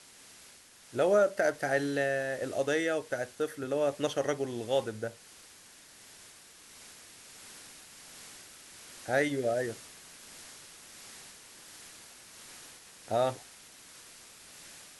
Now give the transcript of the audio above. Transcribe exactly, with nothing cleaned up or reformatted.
اللي هو بتاع بتاع ال- القضيه وبتاع الطفل اللي هو اتناشر رجل الغاضب ده. ايوه ايوه. اه